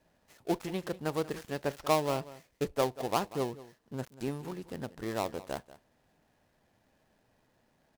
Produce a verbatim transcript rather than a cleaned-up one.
Ученикът на вътрешната школа е тълковател на символите на природата.